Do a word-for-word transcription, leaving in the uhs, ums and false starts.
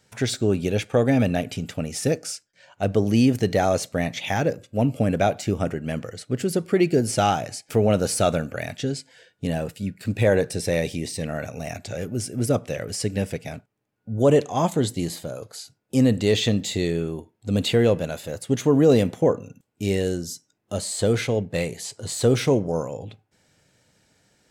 after-school Yiddish program in nineteen twenty-six. I believe the Dallas branch had at one point about two hundred members, which was a pretty good size for one of the southern branches. You know, if you compared it to, say, a Houston or an Atlanta, it was it was up there. It was significant. What it offers these folks, in addition to the material benefits, which were really important, is a social base, a social world